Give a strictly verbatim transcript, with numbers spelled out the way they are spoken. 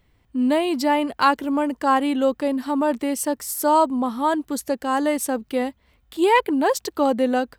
नहि जानि आक्रमणकारीलोकनि हमर देशक सभ महान पुस्तकालयसभकेँ किएक नष्ट कऽ देलक।